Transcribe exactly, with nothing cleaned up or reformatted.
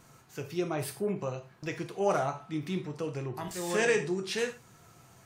să fie mai scumpă decât ora din timpul tău de lucru. Se reduce